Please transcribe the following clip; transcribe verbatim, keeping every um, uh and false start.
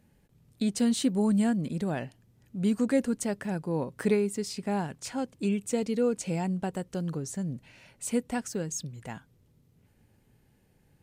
이천십오 년 일월 미국에 도착하고 그레이스 씨가 첫 일자리로 제안받았던 곳은 세탁소였습니다.